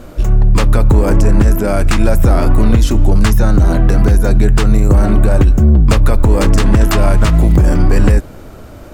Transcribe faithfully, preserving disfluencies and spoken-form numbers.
Baka kuajeneza kila saa kunishuku mnisana dembeza geto ni one girl. Baka kuajeneza na kubembele